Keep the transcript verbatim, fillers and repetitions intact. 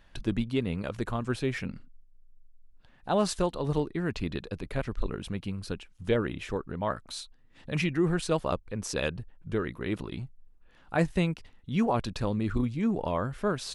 to the beginning of the conversation. Alice felt a little irritated at the caterpillars making such very short remarks, and she drew herself up and said, very gravely, "I think you ought to tell me who you are first."